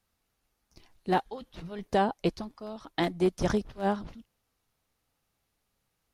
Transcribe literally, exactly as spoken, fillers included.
La Haute-Volta est encore un des territoires